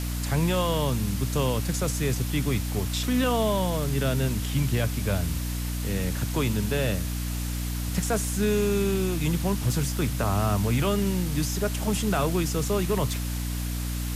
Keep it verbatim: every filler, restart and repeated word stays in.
작년부터 텍사스에서 뛰고 있고 칠 년이라는 긴 계약 기간 예, 갖고 있는데 텍사스 유니폼을 벗을 수도 있다. 뭐 이런 뉴스가 조금씩 나오고 있어서 이건 어떻게